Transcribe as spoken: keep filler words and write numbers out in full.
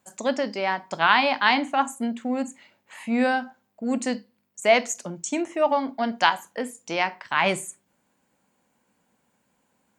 das dritte der drei einfachsten Tools für gute Selbst- und Teamführung und das ist der Kreis.